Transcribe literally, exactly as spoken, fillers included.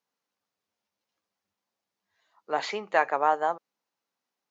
La cinta acabada